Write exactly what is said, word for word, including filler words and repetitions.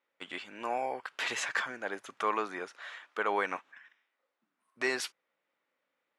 Y yo dije, no, qué pereza caminar esto todos los días. Pero bueno, después